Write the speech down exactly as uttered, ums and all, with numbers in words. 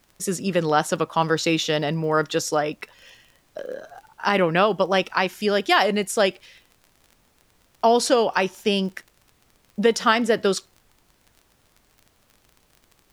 this is even less of a conversation and more of just like, uh, I don't know, but like, I feel like, yeah. And it's like, also, I think the times that those